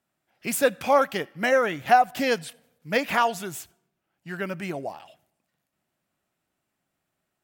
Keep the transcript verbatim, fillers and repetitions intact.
He said, park it, marry, have kids, make houses. You're going to be a while.